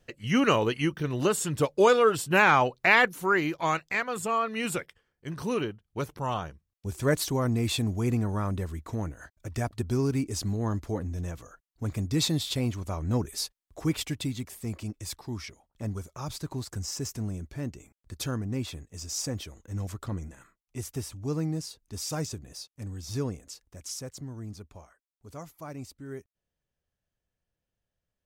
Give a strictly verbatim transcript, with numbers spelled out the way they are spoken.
You know that you can listen to Oilers Now ad-free on Amazon Music, included with Prime. With threats to our nation waiting around every corner, adaptability is more important than ever. When conditions change without notice, quick strategic thinking is crucial. And with obstacles consistently impending, determination is essential in overcoming them. It's this willingness, decisiveness, and resilience that sets Marines apart. With our fighting spirit,